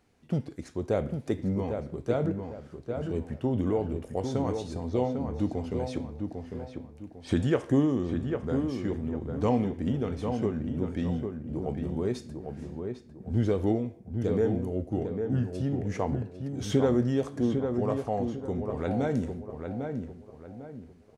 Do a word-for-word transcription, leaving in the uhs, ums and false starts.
Tout exploitable, techniquement exploitable, serait plutôt de l'ordre de trois cents à six cents ans de consommation. C'est dire que, dire ben, sur nos, dans nos pays, dans les sous-sols de nos pays d'Europe de l'Ouest, nous avons quand même le recours ultime du charbon. Cela veut dire que pour la France comme pour l'Allemagne,